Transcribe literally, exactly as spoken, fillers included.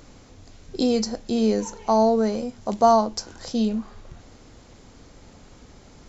It is always about him.